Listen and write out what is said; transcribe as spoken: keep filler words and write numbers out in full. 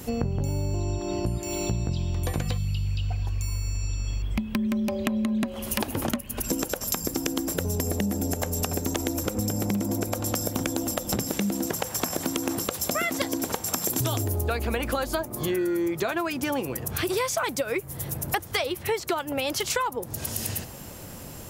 Don't come any closer. You don't know what you're dealing with. Yes, I do. A thief who's gotten me into trouble.